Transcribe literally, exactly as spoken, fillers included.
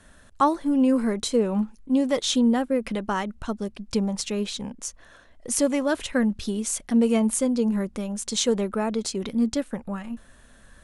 All who knew her, too, knew that she never could abide public demonstrations, so they left her in peace and began sending her things to show their gratitude in a different way.